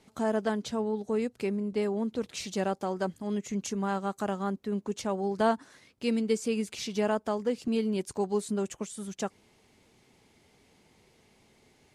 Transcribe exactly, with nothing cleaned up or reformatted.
Кайрадан чабуул коюп, кеминде он төрт киши жарат алды. он үчүнчү майга караган түнкү чабуулда кеминде сегиз киши жарат алды. Хмельницк облусунда учкучсуз учак